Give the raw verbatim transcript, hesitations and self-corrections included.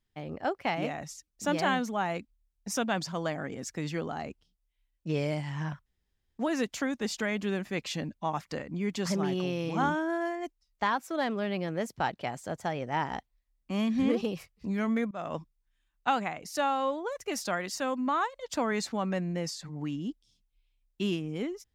Okay. Yes. Sometimes yeah. like, sometimes hilarious because you're like, yeah. What is it? Truth is stranger than fiction often. You're just I like, mean, what? That's what I'm learning on this podcast. I'll tell you that. Mm-hmm. You and me both. Okay. So let's get started. So my notorious woman this week is